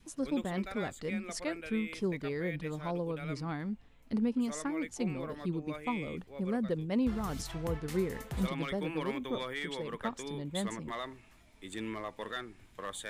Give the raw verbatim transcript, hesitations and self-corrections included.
His little band collected, scared through Killdeer into the hollow of his arm, and making a silent signal that he would be followed, he led them many rods toward the rear, into the bed of the little brook which they had crossed in advancing. Izin melaporkan proses